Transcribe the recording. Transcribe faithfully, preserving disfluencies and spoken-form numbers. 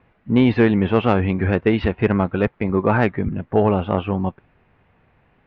Nii sõlmis osaühing ühe teise firmaga lepingu kahekümne Poolas asuma